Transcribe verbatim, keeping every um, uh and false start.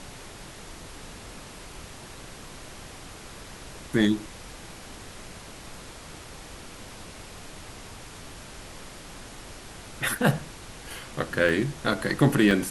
Sim. Ok, ok, compreendo.